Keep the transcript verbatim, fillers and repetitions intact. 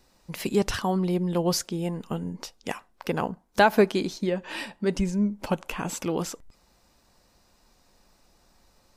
und für ihr Traumleben losgehen. Und ja, genau, dafür gehe ich hier mit diesem Podcast los.